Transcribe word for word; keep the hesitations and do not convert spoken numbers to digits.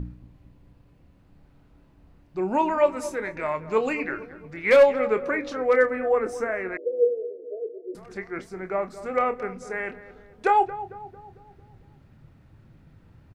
The ruler of the synagogue, the leader, the elder, the preacher, whatever you want to say, the particular synagogue stood up and said, "Don't!